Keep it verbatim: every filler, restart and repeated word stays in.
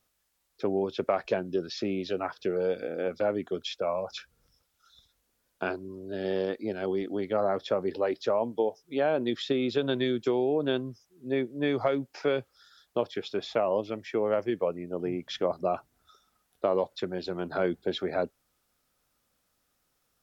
towards the back end of the season after a, a very good start. And, uh, you know, we, we got out of it late on. But, yeah, a new season, a new dawn, and new new hope for not just ourselves. I'm sure everybody in the league's got that, that optimism and hope as we head